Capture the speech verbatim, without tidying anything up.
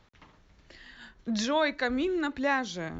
джой камин на пляже